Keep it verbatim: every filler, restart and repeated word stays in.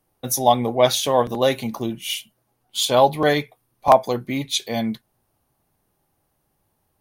Settlements along the west shore of the lake include Sheldrake, Poplar Beach, and